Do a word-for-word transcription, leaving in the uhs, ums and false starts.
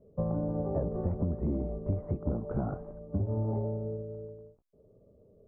Entdecken Sie die Signum Class.